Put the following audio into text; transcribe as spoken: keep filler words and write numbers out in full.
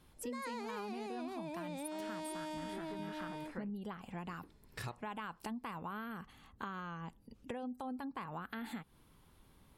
จริงๆแล้วในเรื่องของการขาดสารอาหารนะคะมันมีหลายระดับระดับตั้งแต่ว่าเริ่มต้นตั้งแต่ว่าอาหาร